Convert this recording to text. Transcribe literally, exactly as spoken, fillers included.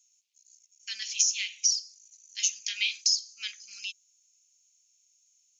Beneficiaris: ajuntaments, mancomunitats.